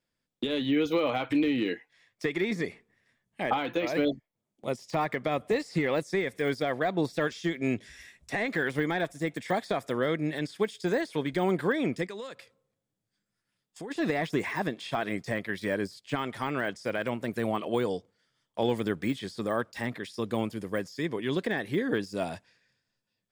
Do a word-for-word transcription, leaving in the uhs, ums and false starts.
Yeah, you as well. Happy New Year. Take it easy. All right, All right thanks, buddy. man. Let's talk about this here. Let's see if those uh, rebels start shooting tankers. We might have to take the trucks off the road and, and switch to this. We'll be going green. Take a look. Fortunately, they actually haven't shot any tankers yet. As John Conrad said, I don't think they want oil all over their beaches, so there are tankers still going through the Red Sea. But what you're looking at here is uh,